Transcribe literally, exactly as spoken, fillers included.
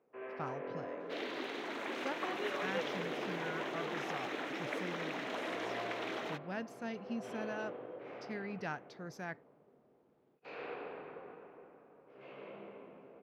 foul play. Stephan's actions here are bizarre, to say the least. The website he set up, Terry dot Tersak